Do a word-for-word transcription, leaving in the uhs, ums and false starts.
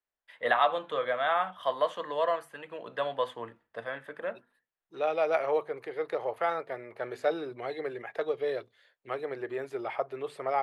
العبوا انتوا يا جماعه، خلصوا اللي ورا مستنيكم قدامه باصولي. انت فاهم الفكره؟ لا لا لا، هو كان ك- غير كده، هو فعلا كان كان مثال المهاجم اللي محتاجه الريال، المهاجم اللي بينزل لحد نص ملعب